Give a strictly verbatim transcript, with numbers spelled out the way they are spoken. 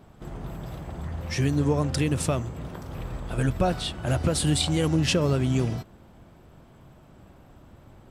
Je viens de voir entrer une femme, avec le patch à la place de signal Montchard d'Avignon.